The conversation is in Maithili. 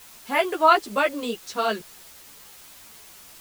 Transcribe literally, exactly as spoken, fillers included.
हैंड वॉच बड्ड नीक छल।